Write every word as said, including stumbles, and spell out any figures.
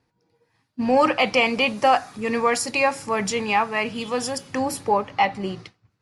Moore attended the University of Virginia, where he was a two-sport athlete.